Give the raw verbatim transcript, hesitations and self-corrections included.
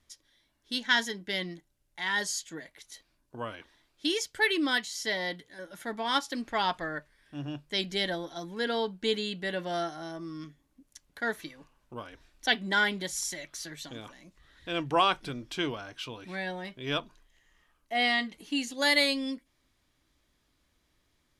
he hasn't been as strict. Right. He's pretty much said, uh, for Boston proper, mm-hmm. they did a, a little bitty bit of a um, curfew. Right. It's like nine to six or something. Yeah. And in Brockton, too, actually. Really? Yep. And he's letting